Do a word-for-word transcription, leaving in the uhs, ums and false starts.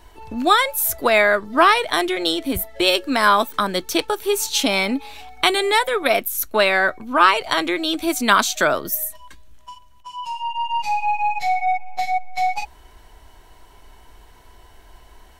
One square right underneath his big mouth on the tip of his chin, and another red square right underneath his nostrils.